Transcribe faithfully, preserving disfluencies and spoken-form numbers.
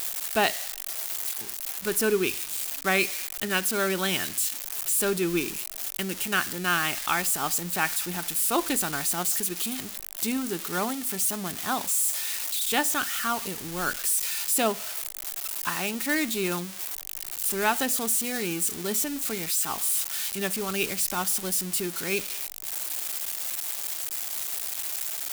But, but so do we, right? And that's where we land. So do we. And we cannot deny ourselves. In fact, we have to focus on ourselves because we can't do the growing for someone else. It's just not how it works. So I encourage you throughout this whole series, listen for yourself. You know, if you want to get your spouse to listen to, great.